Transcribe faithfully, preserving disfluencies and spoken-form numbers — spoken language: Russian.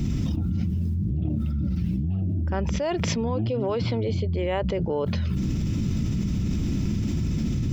концерт смоки восемьдесят девятый год